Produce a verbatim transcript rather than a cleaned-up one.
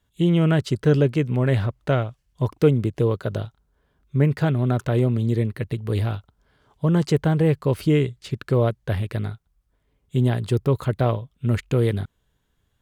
ᱤᱧ ᱚᱱᱟ ᱪᱤᱛᱟᱹᱨ ᱞᱟᱹᱜᱤᱫ ᱢᱚᱬᱮ ᱦᱟᱯᱛᱟ ᱚᱠᱛᱚᱧ ᱵᱤᱛᱟᱹᱣ ᱟᱠᱟᱫᱟ, ᱢᱮᱱᱠᱷᱟᱱ ᱚᱱᱟ ᱛᱟᱭᱚᱢ ᱤᱧᱨᱮᱱ ᱠᱟᱹᱴᱤᱡ ᱵᱚᱭᱦᱟ ᱚᱱᱟ ᱪᱮᱛᱟᱱ ᱨᱮ ᱠᱚᱯᱷᱤᱭ ᱪᱷᱤᱴᱠᱟᱹᱣᱟᱫ ᱛᱟᱦᱮᱠᱟᱱᱟ ᱾ ᱤᱧᱟᱜ ᱡᱚᱛᱚ ᱠᱷᱟᱴᱟᱣ ᱱᱚᱥᱴᱚᱭᱮᱱᱟ ᱾